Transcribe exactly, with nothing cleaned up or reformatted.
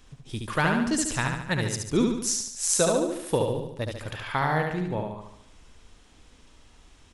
He crammed his cap and his boots so full that he could hardly walk.